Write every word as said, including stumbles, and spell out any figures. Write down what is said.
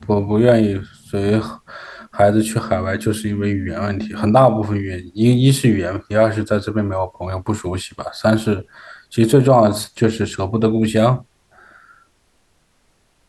我不愿意随孩子去海外，就是因为语言问题，很大部分原因，一一是语言问题，二是在这边没有朋友，不熟悉吧，三是其实最重要的就是舍不得故乡。